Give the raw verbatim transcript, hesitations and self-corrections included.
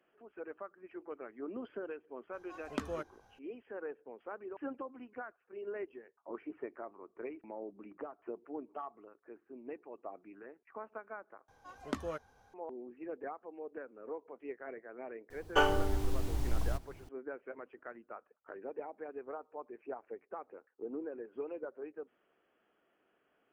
spus să refac niciun contract. Eu nu sunt responsabil de acest lucru. Și ei sunt responsabili, sunt obligați prin lege. Au și secat vreo trei, m-au obligat să pun tablă că sunt nepotabile și cu asta gata. O uzină de apă modernă. Rog pe fiecare care are încredere să vadă uzina de apă și să-ți dea seama ce calitate. Calitatea apei, adevărat, poate fi afectată în unele zone datorită